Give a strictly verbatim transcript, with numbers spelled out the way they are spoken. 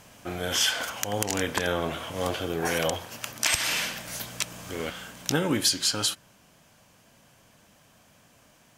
this all the way down onto the rail. Now we've successfully